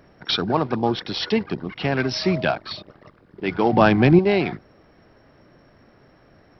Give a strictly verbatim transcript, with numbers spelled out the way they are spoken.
ducks are one of the most distinctive of Canada's sea ducks. They go by many names.